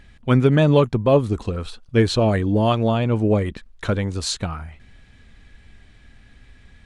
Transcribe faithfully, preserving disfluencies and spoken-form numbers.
When the men looked above the cliffs, they saw a long line of white cutting the sky.